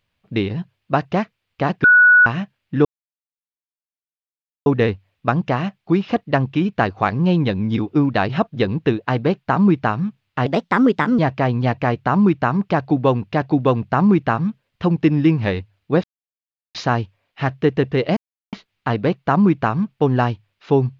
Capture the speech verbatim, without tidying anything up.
đĩa, bát cát, cá cược, á, lô, lô đề, bắn cá. Quý khách đăng ký tài khoản ngay nhận nhiều ưu đãi hấp dẫn từ i bet tám mươi tám, i bet tám mươi tám, Nhà Cài Nhà Cài tám mươi tám, Kakubon Kakubon tám mươi tám. Thông tin liên hệ, website, h t t p s i bet tám mươi tám online, phone